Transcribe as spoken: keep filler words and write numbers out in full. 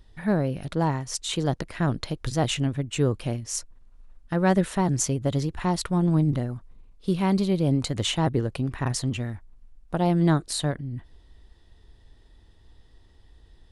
Hurry, at last, she let the Count take possession of her jewel-case. I rather fancied that as he passed one window, he handed it in to the shabby-looking passenger, but I am not certain.